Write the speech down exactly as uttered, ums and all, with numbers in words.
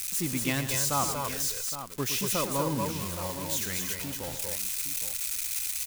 She began to sob, for she felt lonely among all these strange people.